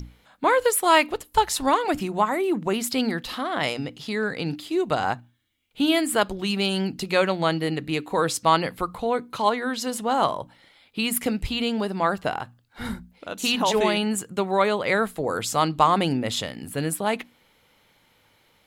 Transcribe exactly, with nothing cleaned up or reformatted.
Martha's like, what the fuck's wrong with you? Why are you wasting your time here in Cuba? He ends up leaving to go to London to be a correspondent for Collier's as well. He's competing with Martha. That's he healthy. Joins the Royal Air Force on bombing missions and is like,